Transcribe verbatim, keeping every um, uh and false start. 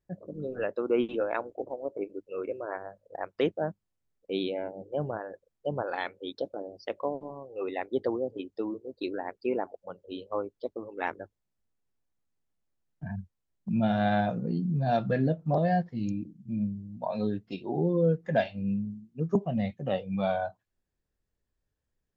Giống như là tôi đi rồi ông cũng không có tìm được người để mà làm tiếp á, thì à, nếu mà nếu mà làm thì chắc là sẽ có người làm với tôi á, thì tôi mới chịu làm, chứ làm một mình thì thôi chắc tôi không làm đâu. À, mà, mà bên lớp mới á, thì ừ, mọi người kiểu cái đoạn nước rút này nè, cái đoạn mà